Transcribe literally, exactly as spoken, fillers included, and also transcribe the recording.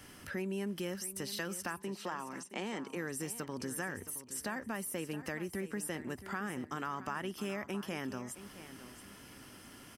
Premium gifts Premium to show-stopping gifts flowers to show and flowers irresistible and desserts. Irresistible Start by saving thirty-three percent with Prime on all body care and candles.